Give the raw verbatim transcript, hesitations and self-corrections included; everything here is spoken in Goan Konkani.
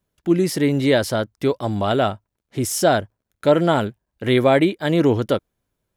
पुलीस रेंजी आसात त्यो अंबाला, हिस्सार, कर्नाल, रेवाडी आनी रोहतक.